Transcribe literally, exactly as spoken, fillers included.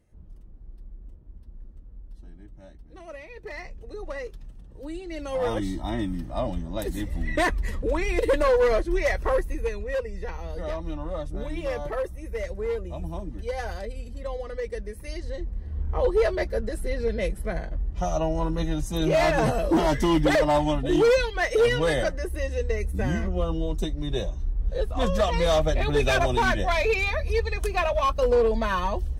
Say they packed. Man. No, they ain't packed. We'll wait. We ain't in no rush. I, ain't, I ain't even. I don't even like their food. We ain't in no rush. We at Percy's and Willie's, y'all. Girl, I'm in a rush, man. We at Percy's at Willie's. I'm hungry. Yeah, he he don't want to make a decision. Oh, he'll make a decision next time. I don't want to make a decision. Yeah. I, I told you what I wanted to eat. He'll make, he'll make a decision next time. You the one won't take me there. It's Just okay. drop me off at the and place I want to eat at. Right here, even if we got to walk a little mile.